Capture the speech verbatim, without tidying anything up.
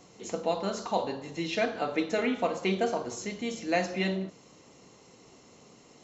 Supporters called the decision a victory for the status of the city's lesbian